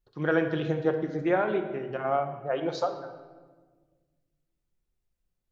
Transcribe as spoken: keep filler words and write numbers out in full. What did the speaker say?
acostumbra a la inteligencia artificial y que ya de ahí no salga.